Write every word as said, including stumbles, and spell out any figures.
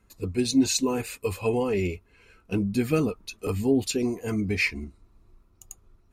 the business life of Hawaii and developed a vaulting ambition.